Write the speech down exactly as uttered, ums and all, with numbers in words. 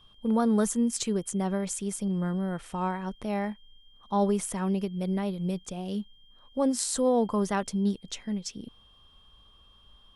When one listens to its never-ceasing murmur far out there, always sounding at midnight and midday, one's soul goes out to meet eternity.